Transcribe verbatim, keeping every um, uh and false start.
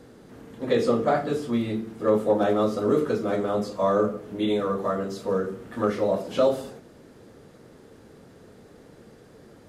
Okay, so in practice we throw four mag mounts on a roof because mag mounts are meeting our requirements for commercial off-the-shelf.